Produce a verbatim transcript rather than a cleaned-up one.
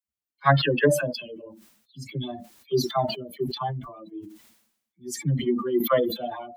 Pacquiao gets that title, he's going to face Pacquiao a fifth time probably. It's going to be a great fight if that happens.